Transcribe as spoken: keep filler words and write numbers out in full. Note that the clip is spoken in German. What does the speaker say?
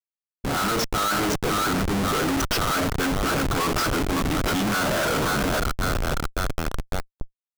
Eines Tages befinden völlig verzweifelt eine Volksrepublik China eröffnet.